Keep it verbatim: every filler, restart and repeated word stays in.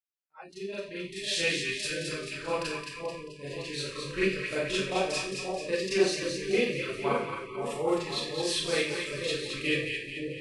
I do not mean to say this in terms of Dakota that it is a complete reflection, but it is the beginning of what our audience is this way to begin.